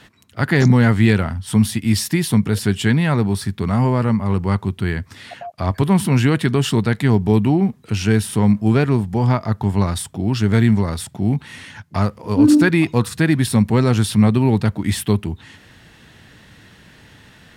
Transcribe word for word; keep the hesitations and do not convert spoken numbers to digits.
Aká je moja viera? Som si istý, som presvedčený, alebo si to nahováram, alebo ako to je? A potom som v živote došiel do takého bodu, že som uveril v Boha ako v lásku, že verím v lásku. A odvtedy, odvtedy by som povedal, že som nadobudol takú istotu.